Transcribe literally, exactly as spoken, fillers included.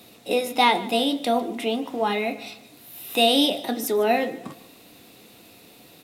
is that they don't drink water. They absorb